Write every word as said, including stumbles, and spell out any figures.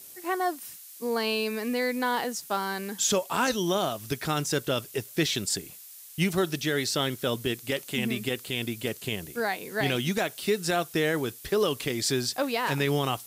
they're kind of lame and they're not as fun. So I love the concept of efficiency. You've heard the Jerry Seinfeld bit, get candy, mm-hmm. get candy, get candy. Right, right. You know, you got kids out there with pillowcases. Oh, yeah. And they want to